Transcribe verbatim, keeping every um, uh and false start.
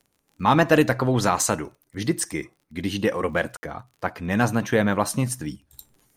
Máme tady takovou zásadu: vždycky, když jde o Robertka, tak nenaznačujeme vlastnictví.